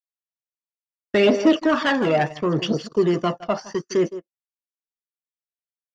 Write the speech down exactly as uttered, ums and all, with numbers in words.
Beth yw'r gwahaniaeth rhwng trosglwyddo positif